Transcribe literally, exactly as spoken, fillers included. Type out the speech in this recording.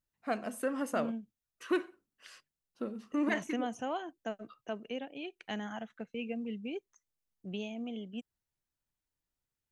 هنقسمها سوا. مم. ماشي. نقسمها سوا. طب طب ايه رأيك، انا اعرف كافيه جنب البيت بيعمل بيتزا